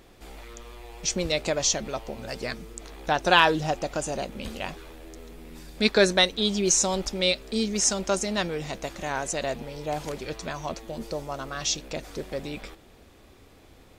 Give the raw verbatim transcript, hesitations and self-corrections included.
És minél kevesebb lapom legyen. Tehát ráülhetek az eredményre. Miközben így viszont, még, így viszont azért nem ülhetek rá az eredményre, hogy ötvenhat ponton van, a másik kettő pedig